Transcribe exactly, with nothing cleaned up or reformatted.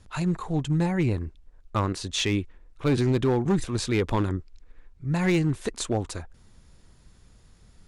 "I am called Marian," answered she, closing the door ruthlessly upon him. "Marian Fitzwalter."